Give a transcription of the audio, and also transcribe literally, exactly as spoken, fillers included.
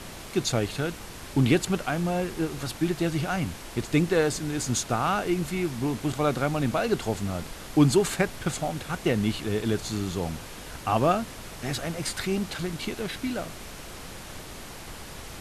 gezeigt hat. Und jetzt mit einmal, was bildet der sich ein? Jetzt denkt er, er ist ein Star irgendwie, bloß weil er dreimal den Ball getroffen hat. Und so fett performt hat der nicht äh, letzte Saison. Aber er ist ein extrem talentierter Spieler.